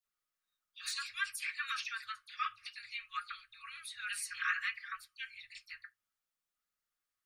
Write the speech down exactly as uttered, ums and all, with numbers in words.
Бусалбал цахим орчуулгад топ бүтээгдэхүүн болон дүрм суурилсан аргыг хандлан хэрэглэдэг.